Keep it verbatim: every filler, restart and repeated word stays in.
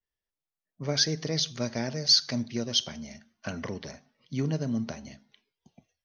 Va ser tres vegades campió d'Espanya en ruta i una de muntanya.